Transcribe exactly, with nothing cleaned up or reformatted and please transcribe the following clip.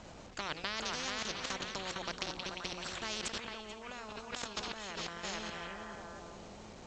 ก่อนหน้านี้เห็นทำตัวปกติดีใครจะไปรู้เราคิดแบบนั้น